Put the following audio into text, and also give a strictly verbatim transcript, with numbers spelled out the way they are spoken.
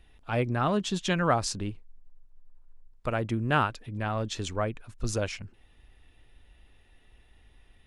I acknowledge his generosity, but I do not acknowledge his right of possession.